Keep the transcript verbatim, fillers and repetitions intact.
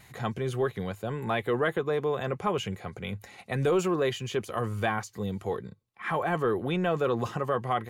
companies working with them, like a record label and a publishing company, and those relationships are vastly important. However, we know that a lot of our podcast